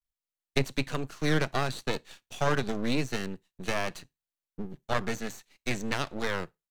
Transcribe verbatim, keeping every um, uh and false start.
It's become clear to us that part of the reason that our business is not where